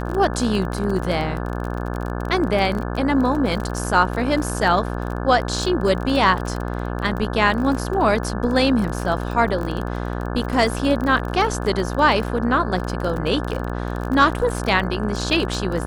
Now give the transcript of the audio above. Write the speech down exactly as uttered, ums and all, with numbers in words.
what do you do there?" And then in a moment saw for himself what she would be at, and began once more to blame himself heartily, because he had not guessed that his wife would not like to go naked, notwithstanding the shape she was